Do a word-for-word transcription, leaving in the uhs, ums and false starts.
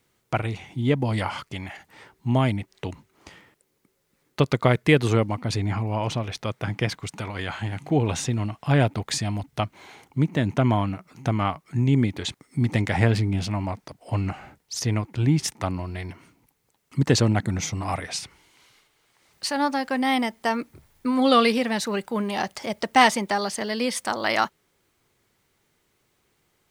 räppäri Jebojahkin mainittu. Totta kai Tietosuoja-magasiini haluaa osallistua tähän keskusteluun ja, ja kuulla sinun ajatuksia, mutta miten tämä on tämä nimitys, mitenkä Helsingin Sanomat on sinut listannut, niin miten se on näkynyt sun arjessa? Sanotaanko näin, että mulla oli hirveän suuri kunnia, että, että pääsin tällaiselle listalle ja